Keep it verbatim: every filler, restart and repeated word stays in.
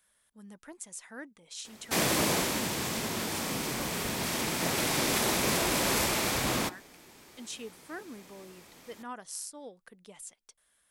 When the princess heard this, she turned and she had firmly believed that not a soul could guess it.